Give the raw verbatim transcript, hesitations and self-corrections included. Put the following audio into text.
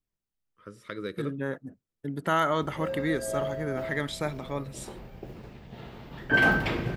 حاسس حاجه زي كده. ال- البتاع اه ده حوار كبير الصراحة كده، ده حاجة مش سهلة خالص.